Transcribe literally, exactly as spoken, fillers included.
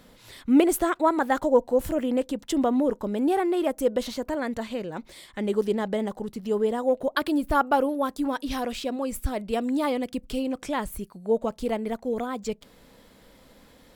Minista wa mathako guku bururi-ini Kipchumba Murkomen nĩeranĩire atĩ mbeca cia Talanta Hela nĩ gũthiĩ na mbere na kũrutithio wĩra gũkũ, akinyita mbaru waki wa iharo cia Moi Stadium, Nyayo na Kipkeino Classic gũkũ akĩranĩra kũra njeki.